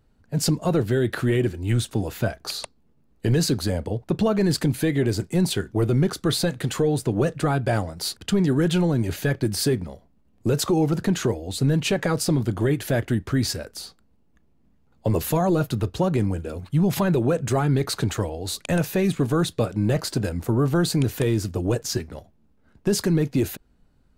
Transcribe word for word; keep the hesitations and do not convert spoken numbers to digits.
and some other very creative and useful effects. In this example, the plugin is configured as an insert where the mix percent controls the wet-dry balance between the original and the affected signal. Let's go over the controls and then check out some of the great factory presets. On the far left of the plugin window, you will find the wet-dry mix controls and a phase reverse button next to them for reversing the phase of the wet signal. This can make the effect